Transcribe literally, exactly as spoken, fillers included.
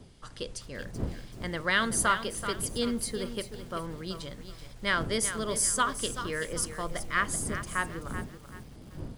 socket here, and the round socket fits into the hip bone region. Now this little socket here is called the acetabulum.